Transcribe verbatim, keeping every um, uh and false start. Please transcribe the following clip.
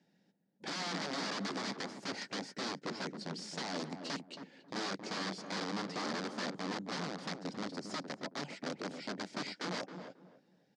Parallella var på första skrivprojekt som sidekick när Claes argumenterade för att man ibland faktiskt måste sitta på arslet och försöka förstå